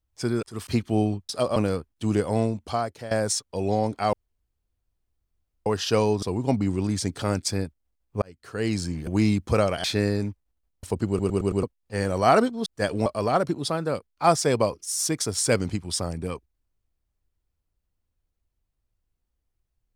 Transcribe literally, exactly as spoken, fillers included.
to the, to the people I want to do their own podcasts along our, our shows. So we're going to be releasing content like crazy. We put out action for people with, with, with, with, and a lot of people that want, a lot of people signed up. I'll say about six or seven people signed up.